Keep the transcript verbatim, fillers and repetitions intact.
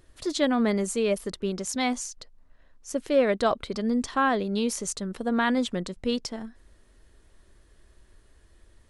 After General Menesius had been dismissed, Sophia adopted an entirely new system for the management of Peter.